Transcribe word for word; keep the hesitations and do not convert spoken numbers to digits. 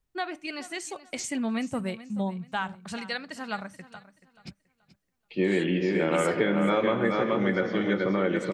Una vez tienes eso, es el momento de montar. O sea, literalmente esa es la receta. Qué delicia, la verdad que nada más esa combinación ya suena deliciosa.